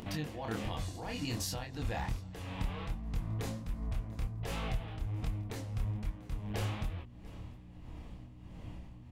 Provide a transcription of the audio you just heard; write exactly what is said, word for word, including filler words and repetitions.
water pump right inside the vac.